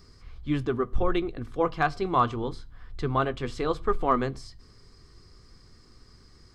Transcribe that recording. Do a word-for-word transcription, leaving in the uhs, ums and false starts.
Use the reporting and forecasting modules to monitor sales performance